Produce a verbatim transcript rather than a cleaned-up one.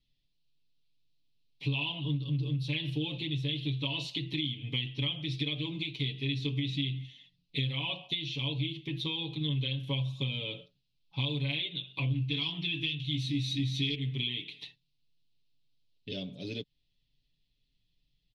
Plan und, und, und sein Vorgehen ist eigentlich durch das getrieben. Bei Trump ist gerade umgekehrt. Er ist so ein bisschen erratisch, auch ich bezogen und einfach äh, hau rein. Aber der andere, denke ich, ist, ist, ist sehr überlegt. Ja, also der